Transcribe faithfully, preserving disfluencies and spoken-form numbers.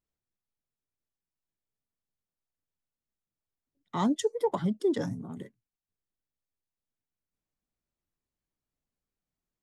アンチョビとか入ってんじゃないのあれ？